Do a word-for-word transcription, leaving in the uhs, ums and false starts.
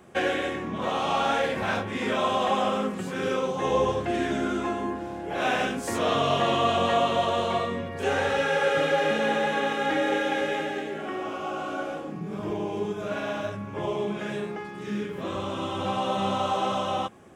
My happy arms will hold you, and someday I'll know that moment divine.